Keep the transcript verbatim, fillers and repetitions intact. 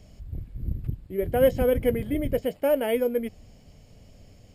Libertad de saber que mis límites están ahí donde mis...